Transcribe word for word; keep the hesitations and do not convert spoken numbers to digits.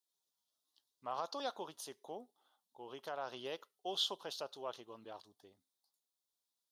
Maratoia korritzeko, korrikalariek oso prestatuak egon behar dute.